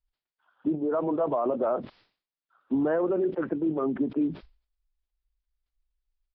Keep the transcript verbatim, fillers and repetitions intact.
ਵੀ ਮੇਰਾ ਮੁੰਡਾ ਬਾਲਗ ਆ, ਮੈਂ ਉਹਦੇ ਲਈ ਟਿਕਟ ਦੀ ਮੰਗ ਕੀਤੀ,